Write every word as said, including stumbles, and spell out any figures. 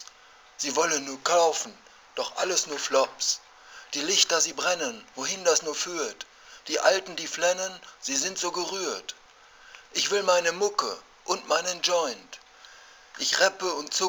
Sie wollen nur kaufen, doch alles nur Flops. Die Lichter, sie brennen, wohin das nur führt. Die Alten, die flennen, sie sind so gerührt. Ich will meine Mucke und meinen Joint. Ich rappe und zucke.